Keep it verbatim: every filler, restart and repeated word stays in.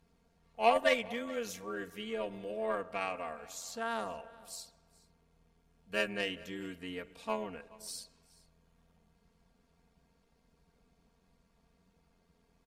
All they do is reveal more about ourselves than they do the opponents.